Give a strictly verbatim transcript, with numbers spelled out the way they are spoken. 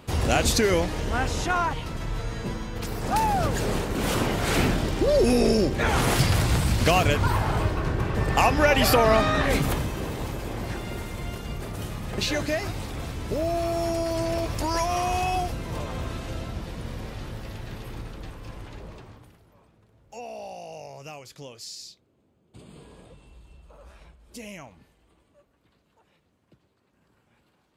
That's two. Last shot. Ooh. Got it. I'm ready, Sora. Is she okay? Oh, bro. Oh, that was close. Damn.